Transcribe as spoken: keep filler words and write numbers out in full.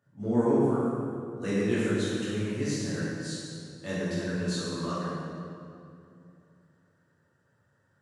Moreover, lay the difference between his tenderness and the tenderness of a mother.